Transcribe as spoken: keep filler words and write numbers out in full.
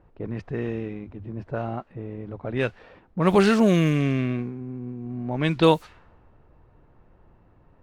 que en este que tiene esta eh, localidad. Bueno, pues es un momento